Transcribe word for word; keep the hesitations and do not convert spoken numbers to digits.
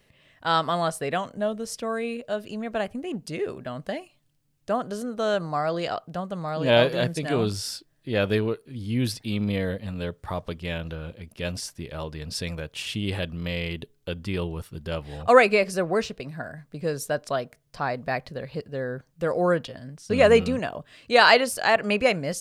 Um, unless they don't know the story of Ymir, but I think they do, don't they? Don't doesn't the Marley don't the Marley? Yeah, Eldons I think know? it was. Yeah, they w- used Ymir in their propaganda against the Eldians, saying that she had made a deal with the devil. Oh, right, yeah, because they're worshiping her, because that's like tied back to their their their origins. So yeah, mm-hmm. they do know. Yeah, I just I, maybe I missed